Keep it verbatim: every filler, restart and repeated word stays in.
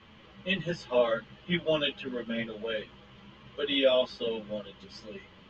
In his heart he wanted to remain awake, but he also wanted to sleep.